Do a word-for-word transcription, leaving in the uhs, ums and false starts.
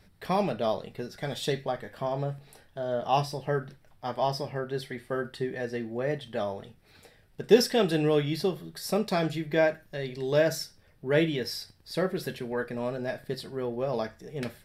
comma dolly because it's kind of shaped like a comma. Uh, also heard, I've also heard this referred to as a wedge dolly. But this comes in real useful. Sometimes you've got a less radius surface that you're working on, and that fits it real well, like in a